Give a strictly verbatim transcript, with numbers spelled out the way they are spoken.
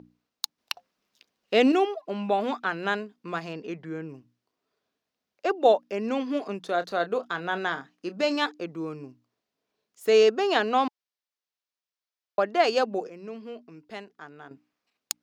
Enum mbɔho anan ma hɛn aduonu. Ebɔ enum ho ntoatoado anan a, yebenya aduonu. Sɛ yebenya nɔm, ɛwɔ dɛ yɛbɔ enum ho mpɛn anan.